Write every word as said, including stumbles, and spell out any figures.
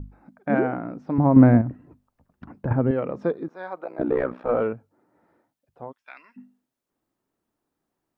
Mm. Eh, som har med det här att göra. Så, så jag hade en elev för ett tag sedan.